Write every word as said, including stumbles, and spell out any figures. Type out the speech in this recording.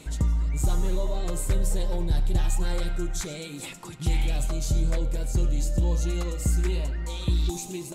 Zamiloval jsem se, ona krásná jako Čej, nejkrásnější holka, co když stvořil svět. Už mi